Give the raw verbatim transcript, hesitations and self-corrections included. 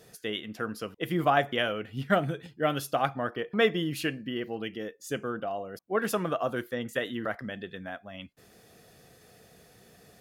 state in terms of if you've I P O'd, you're on the you're on the stock market, maybe you shouldn't be able to get S I B R dollars. What are some of the other things that you recommended in that lane?